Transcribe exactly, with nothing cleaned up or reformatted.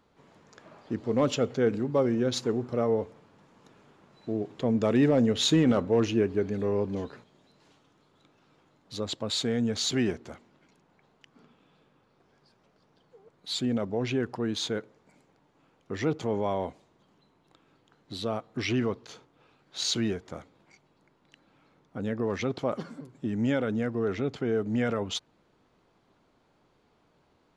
I punoća te ljubavi jeste upravo u tom darivanju Sina Božjeg jedinorodnog za spasenje svijeta. Sina Božjeg koji se žrtvovao za život svijeta. A njegova žrtva i mjera njegove žrtve je mjera u